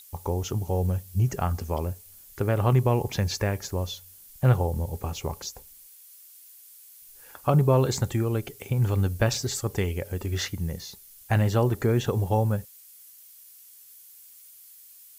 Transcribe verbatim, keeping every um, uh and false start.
maar koos om Rome niet aan te vallen, terwijl Hannibal op zijn sterkst was en Rome op haar zwakst. Hannibal is natuurlijk een van de beste strategen uit de geschiedenis en hij zal de keuze om Rome